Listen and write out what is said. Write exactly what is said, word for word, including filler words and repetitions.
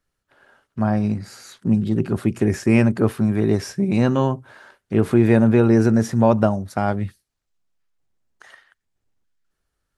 Mas, à medida que eu fui crescendo, que eu fui envelhecendo, eu fui vendo beleza nesse modão, sabe?